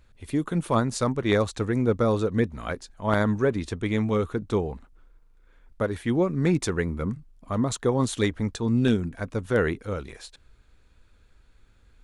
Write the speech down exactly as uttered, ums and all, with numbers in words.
If you can find somebody else to ring the bells at midnight, I am ready to begin work at dawn. But if you want me to ring them, I must go on sleeping till noon at the very earliest."